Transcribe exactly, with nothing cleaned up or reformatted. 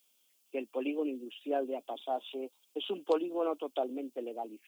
que el polígono industrial de Apasase es un polígono totalmente legalizado.